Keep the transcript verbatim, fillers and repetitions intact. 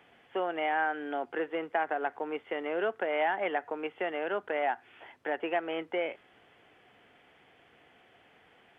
hanno presentato alla Commissione europea e la Commissione europea praticamente